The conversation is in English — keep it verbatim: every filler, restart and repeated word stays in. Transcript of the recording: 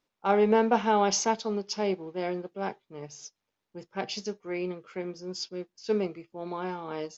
I remember how I sat on the table there in the blackness, with patches of green and crimson sw swimming before my eyes,